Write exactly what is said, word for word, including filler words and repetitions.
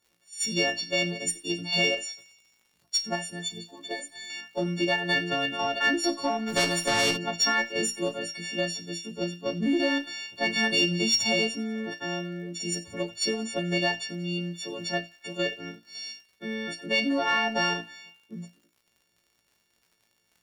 hier, wenn es eben hilft. Was natürlich gut ist. Um wieder an einem neuen Ort anzukommen, wenn es ein eigener Tag ist, du hast das Gefühl, du bist super, super müde, dann kann eben Licht helfen, um diese Produktion von Melatonin zu unterdrücken. Wenn du aber